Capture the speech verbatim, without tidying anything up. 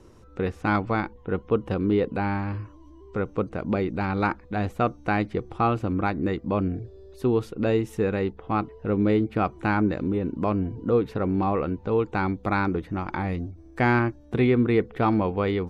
ព្រះសាវកព្រះពុទ្ធមេដាព្រះពុទ្ធបិតាលៈដែលសុទ្ធតែជាផលសម្រេចនៃបុណ្យសួស្តីសិរីផាត់រមែងជាប់តាមអ្នកមានបុណ្យដូចស្រមោលអន្ទោលតាមប្រាណដូច្នោះឯងការត្រៀមរៀបចំអ្វីអ្